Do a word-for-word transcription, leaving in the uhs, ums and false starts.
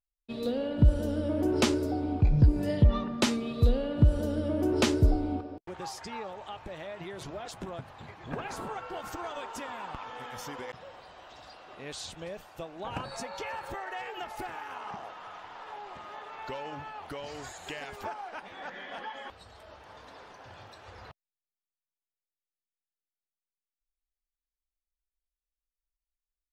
With the steal up ahead, here's Westbrook. Westbrook will throw it down. You can see that. Ish Smith, the lob to Gafford and the foul. Go, go, Gafford.